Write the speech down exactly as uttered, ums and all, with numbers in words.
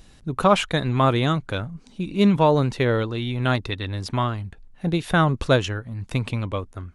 Lukashka and Maryanka he involuntarily united in his mind, and he found pleasure in thinking about them.